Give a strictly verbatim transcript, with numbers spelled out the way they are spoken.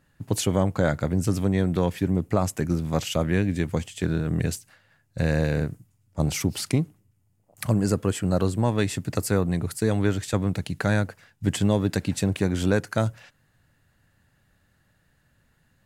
Potrzebowałem kajaka, więc zadzwoniłem do firmy Plastyk w Warszawie, gdzie właścicielem jest e, pan Szubski. On mnie zaprosił na rozmowę i się pyta, co ja od niego chcę. Ja mówię, że chciałbym taki kajak wyczynowy, taki cienki jak żyletka.